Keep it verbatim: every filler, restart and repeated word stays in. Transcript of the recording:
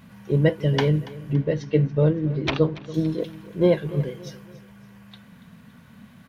Et matériel du basket-ball des Antilles Néerlandaises.